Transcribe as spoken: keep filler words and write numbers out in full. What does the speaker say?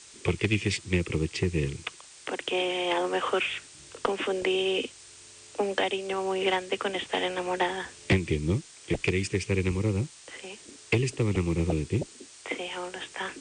¿Por qué dices me aproveché de él? Porque a lo mejor confundí un cariño muy grande con estar enamorada. Entiendo. ¿Creíste estar enamorada? Sí. ¿Él estaba enamorado de ti? Sí, aún lo está.